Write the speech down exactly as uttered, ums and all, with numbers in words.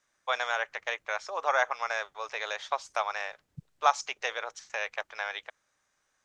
বয় নামে আরেকটা ক্যারেক্টার আছে, ও ধরো এখন মানে বলতে গেলে সস্তা, মানে প্লাস্টিক টাইপের হচ্ছে ক্যাপ্টেন আমেরিকা।